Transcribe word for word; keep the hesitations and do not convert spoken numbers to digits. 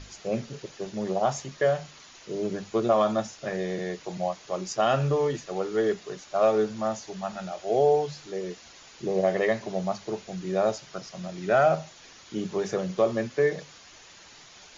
existente, porque es muy básica. Eh, después la van eh, como actualizando y se vuelve pues cada vez más humana la voz, le, le agregan como más profundidad a su personalidad y pues eventualmente